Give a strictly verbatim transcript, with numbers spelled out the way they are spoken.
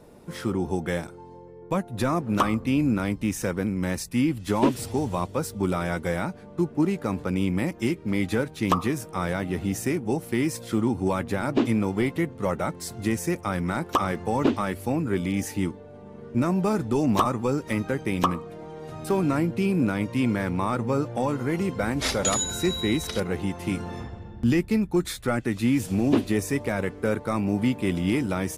शुरू हो गया। बट जब नाइनटीन नाइंटी सेवन में स्टीव जॉब्स को वापस बुलाया गया तो पूरी कंपनी में एक मेजर चेंजेस आया। यही से वो फेज शुरू हुआ जब इनोवेटेड प्रोडक्ट्स जैसे आईमैक, आईपॉड, आईफोन रिलीज हुए। नंबर दो, Marvel entertainment. So nineteen ninety में मार्वल ऑलरेडी बैंक करप्ट से फेस कर रही थी, लेकिन कुछ स्ट्रैटेजीज मूव जैसे कैरेक्टर का मूवी के लिए लाइसेंस